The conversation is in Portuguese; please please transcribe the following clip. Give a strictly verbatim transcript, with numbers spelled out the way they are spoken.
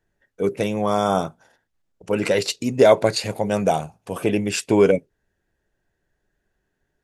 Eu tenho uma, um podcast ideal para te recomendar, porque ele mistura.